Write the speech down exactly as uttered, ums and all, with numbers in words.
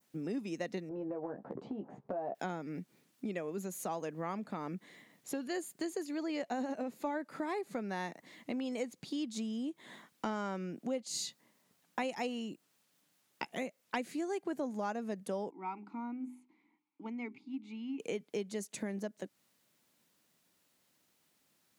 movie. That didn't mean there weren't critiques, but, um, you know, it was a solid rom-com. So this this is really a, a far cry from that. I mean, it's P G, um, which I, I I I feel like with a lot of adult rom-coms, when they're P G, it, it just turns up the